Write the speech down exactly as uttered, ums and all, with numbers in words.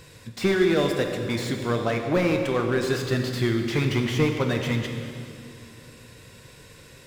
Materials that can be super lightweight or resistant to changing shape when they change.